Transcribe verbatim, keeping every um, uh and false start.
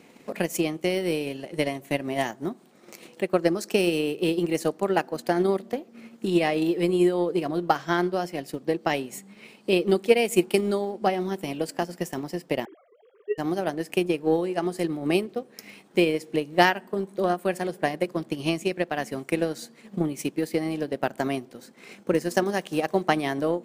reciente de la, de la enfermedad, ¿no? Recordemos que eh, ingresó por la costa norte y ha venido, digamos, bajando hacia el sur del país. Eh, no quiere decir que no vayamos a tener los casos que estamos esperando. Estamos hablando es que llegó, digamos, el momento de desplegar con toda fuerza los planes de contingencia y de preparación que los municipios tienen y los departamentos. Por eso estamos aquí acompañando